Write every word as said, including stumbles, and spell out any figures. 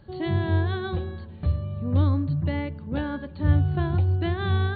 towns. You wandered back where the time felt spent.